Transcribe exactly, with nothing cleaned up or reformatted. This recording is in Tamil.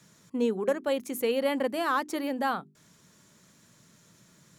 நீ உடற்பயிற்சி செய்றன்றதே ஆச்சரியம் தான்.